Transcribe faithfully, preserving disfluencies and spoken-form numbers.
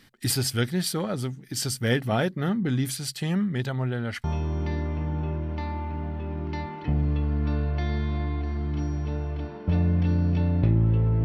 Ist es wirklich so? Also ist das weltweit, ne? Belief-System, Metamodell der Sprache?